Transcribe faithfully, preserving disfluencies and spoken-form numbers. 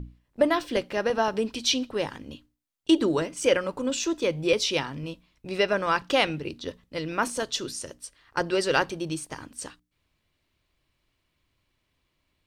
Ben Affleck aveva venticinque anni. I due si erano conosciuti a dieci anni, vivevano a Cambridge, nel Massachusetts, a due isolati di distanza.